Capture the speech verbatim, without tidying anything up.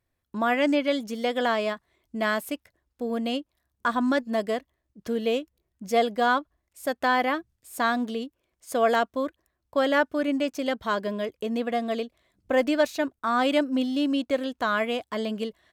മഴനിഴൽ ജില്ലകളായ നാസിക്, പൂനെ, അഹമ്മദ്നഗർ, ധുലെ, ജൽഗാവ്, സതാര, സാംഗ്ലി, സോളാപൂർ, കോലാപൂരിന്റെ ചില ഭാഗങ്ങൾ എന്നിവിടങ്ങളിൽ പ്രതിവർഷം ആയിരം മില്ലിമീറ്ററിൽ താഴെ അല്ലെങ്കിൽ